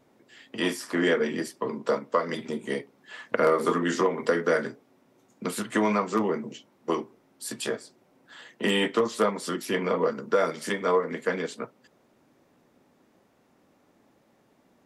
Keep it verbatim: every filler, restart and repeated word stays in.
есть скверы, есть там памятники э, за рубежом и так далее. Но все-таки он нам живой нужен был сейчас. И то же самое с Алексеем Навальным. Да, Алексей Навальный, конечно,